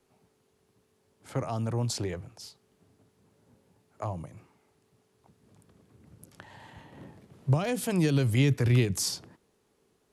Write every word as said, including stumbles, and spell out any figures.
verander ons lewens. Amen. Baie van julle weet reeds